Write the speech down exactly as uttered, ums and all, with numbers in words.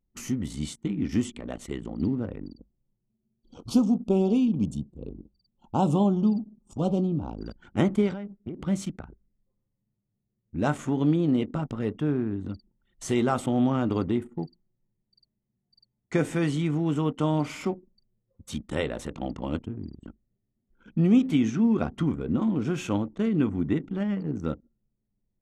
subsister jusqu'à la saison nouvelle. « Je vous paierai, lui dit-elle. Avant loup, foi d'animal, intérêt est principal. » La fourmi n'est pas prêteuse, c'est là son moindre défaut. « Que faisiez-vous au temps chaud ?» dit-elle à cette emprunteuse. « Nuit et jour, à tout venant, je chantais, ne vous déplaise.